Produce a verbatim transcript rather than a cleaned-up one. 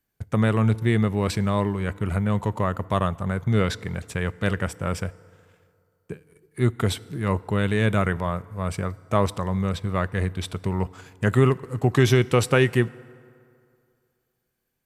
että meillä on nyt viime vuosina ollut, ja kyllähän ne on koko aika parantaneet myöskin, että se ei ole pelkästään se ykkösjoukkue eli Edari, vaan, vaan siellä taustalla on myös hyvää kehitystä tullut. Ja kyllä kun kysyit tuosta iki